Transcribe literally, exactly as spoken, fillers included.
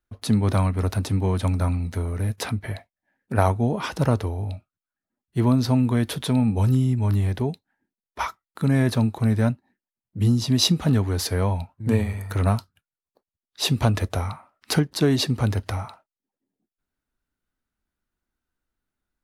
진보당을 비롯한 진보 정당들의 참패라고 하더라도 이번 선거의 초점은 뭐니 뭐니 해도 박근혜 정권에 대한 민심의 심판 여부였어요. 네. 그러나 심판됐다. 철저히 심판됐다.